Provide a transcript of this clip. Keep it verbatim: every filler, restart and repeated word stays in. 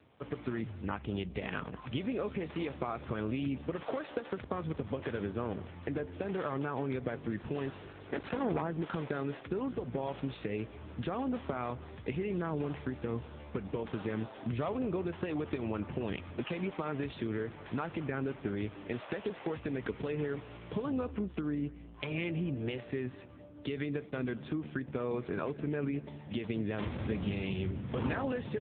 for three, knocking it down, giving O K C a five point lead. But of course, Steph responds with a bucket of his own, and the Thunder are now only up by three points. And Tom Wiseman comes down and steals the ball from Shea, drawing the foul and hitting now one free throw, but both of them drawing Golden State within one point. But K D finds his shooter, knocking down the three, and Steph is forced to make a play here, pulling up from three, and he misses, giving the Thunder two free throws and ultimately giving them the game. But now let's just